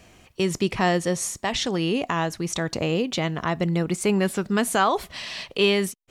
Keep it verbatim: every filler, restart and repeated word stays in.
is because, especially as we start to age, and I've been noticing this with myself, is